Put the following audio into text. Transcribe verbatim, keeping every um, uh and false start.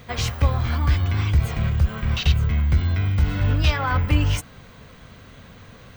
Až pohled let, měla bych